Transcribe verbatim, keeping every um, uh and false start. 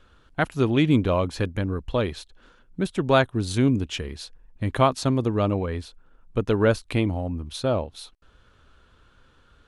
After the leading dogs had been replaced, Mister Black resumed the chase and caught some of the runaways, but the rest came home themselves.